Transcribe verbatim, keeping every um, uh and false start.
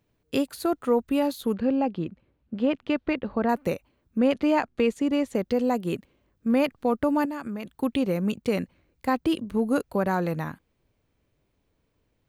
Exotropia ᱥᱩᱫᱷᱟᱹᱨ ᱞᱟᱹᱜᱤᱫ ᱜᱮᱫᱜᱮᱯᱮᱫ ᱦᱚᱨᱟᱛᱮ ᱢᱮᱫ ᱨᱮᱭᱟᱜ ᱯᱮᱥᱤ ᱨᱮ ᱥᱮᱴᱮᱨ ᱞᱟᱹᱜᱤᱫ ᱢᱮᱫ ᱯᱚᱴᱚᱢᱟᱱᱟᱜ ᱢᱮᱫᱠᱩᱴᱤ ᱨᱮ ᱢᱤᱫᱴᱟᱝ ᱠᱟᱹᱴᱤᱡ ᱵᱷᱩᱜᱟᱹᱜ ᱠᱚᱨᱟᱣ ᱞᱮᱱᱟ ᱾